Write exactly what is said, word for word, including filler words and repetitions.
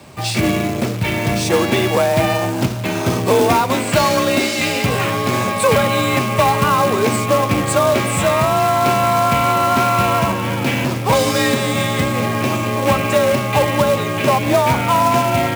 She showed me where. Oh, I was only twenty-four hours from total. Only one day away from your arms.